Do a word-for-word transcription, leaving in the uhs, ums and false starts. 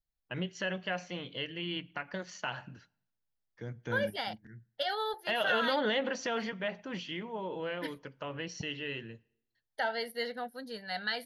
Mas me disseram que assim, ele tá cansado cantando Pois é, aqui, viu? eu ouvi Eu, eu falar, não lembro se é o Gilberto Gil ou, ou é outro, talvez seja ele. talvez esteja confundindo, né? Mas